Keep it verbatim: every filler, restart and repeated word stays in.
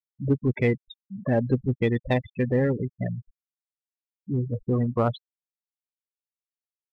duplicate that duplicated texture there, we can use the filling brush